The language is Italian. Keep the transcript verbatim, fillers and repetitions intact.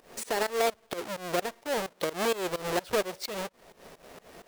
sarà letto il racconto neve nella sua versione